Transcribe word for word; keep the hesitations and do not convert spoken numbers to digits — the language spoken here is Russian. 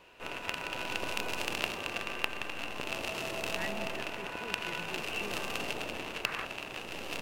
Алиса, ты хочешь быть черт?